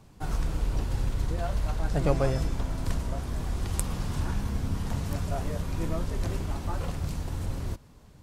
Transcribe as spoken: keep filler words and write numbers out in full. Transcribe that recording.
Kita coba ya.